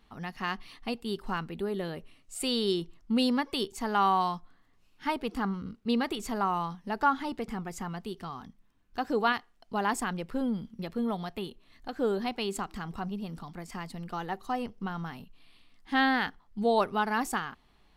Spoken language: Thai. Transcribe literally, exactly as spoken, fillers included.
นะคะให้ตีความไปด้วยเลยสี่มีมติชะลอให้ไปทำมีมติชะลอแล้วก็ให้ไปทำประชามติก่อนก็คือว่าวาระสามอย่าพึ่งอย่าพึ่งลงมติก็คือให้ไปสอบถามความคิดเห็นของประชาชนก่อนแล้วค่อยมาใหม่ห้าโหวตวาระสาม